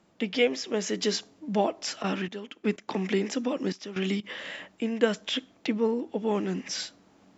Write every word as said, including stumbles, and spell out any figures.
The game's messages boards are riddled with complaints about Mister Really indestructible opponents.